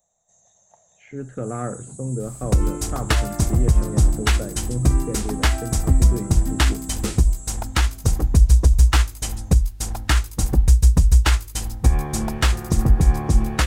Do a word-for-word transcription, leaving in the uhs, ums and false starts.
施特拉尔松德号的大部分职业生涯都在空航舰队的侦察部队度过。